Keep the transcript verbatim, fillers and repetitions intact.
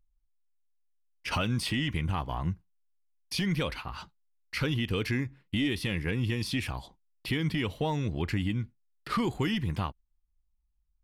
陈启禀大王，经调查，臣已得知叶县人烟稀少，天地荒芜之因，特回禀大王。